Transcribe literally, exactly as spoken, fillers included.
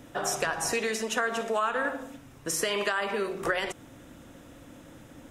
Scott Souter's in charge of water, the same guy who granted